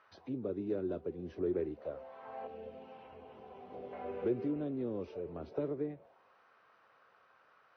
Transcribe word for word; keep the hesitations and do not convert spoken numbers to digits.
invadían la península ibérica. veintiún años más tarde,